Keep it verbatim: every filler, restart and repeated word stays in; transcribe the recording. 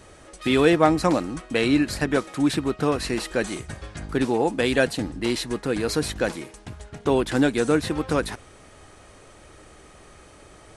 비오에이 방송은 매일 새벽 두 시부터 세 시까지, 그리고 매일 아침 네 시부터 여섯 시까지, 또 저녁 여덟 시부터 자...